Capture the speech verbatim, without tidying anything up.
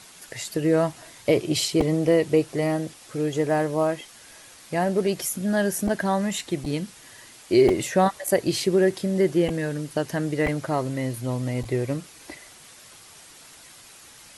sıkıştırıyor. E, iş yerinde bekleyen projeler var. Yani böyle ikisinin arasında kalmış gibiyim. E, şu an mesela işi bırakayım da diyemiyorum. Zaten bir ayım kaldı mezun olmaya diyorum.